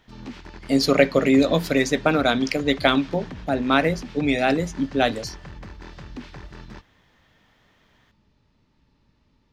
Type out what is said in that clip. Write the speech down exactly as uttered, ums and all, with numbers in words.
En su recorrido ofrece panorámicas de campo, palmares, humedales y playas.